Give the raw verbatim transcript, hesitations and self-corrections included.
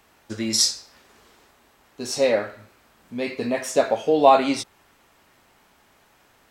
these, this hair, make the next step a whole lot easier.